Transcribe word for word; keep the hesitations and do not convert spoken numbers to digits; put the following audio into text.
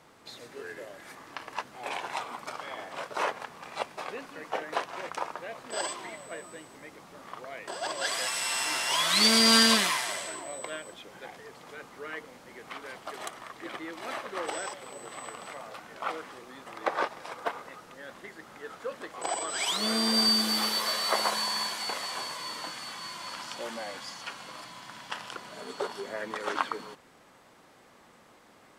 This is turning quick. That's more speed pipe thing to make it turn right. All that, it's that drag when you get do that. If it wants to go left a little bit more, of course, will easily. Yeah, it takes a, it still takes a lot of time. So nice. That was the behind here too.